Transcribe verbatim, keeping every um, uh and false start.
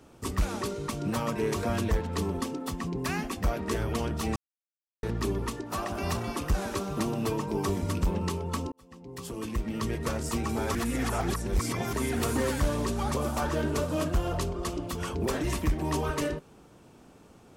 Now they can't let go, but they want you to let go. Who no go, who no. So leave me make I sing my relief. I'm saying something on the know, but I don't know, go know. When these people want it.